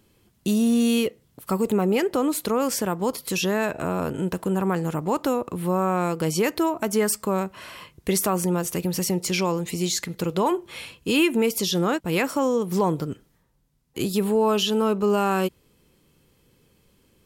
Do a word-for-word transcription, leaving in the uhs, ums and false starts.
И в какой-то момент он устроился работать уже на такую нормальную работу в газету одесскую, перестал заниматься таким совсем тяжелым физическим трудом и вместе с женой поехал в Лондон. Его женой была